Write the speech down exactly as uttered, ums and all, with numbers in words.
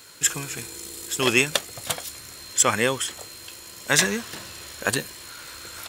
ايش كمان فيه؟ شنو دي؟ شو حنيوس؟ ايش هي؟